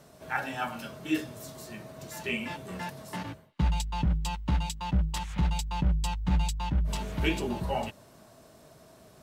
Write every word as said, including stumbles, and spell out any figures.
I didn't have enough business to, to stay in business. Victor would call me.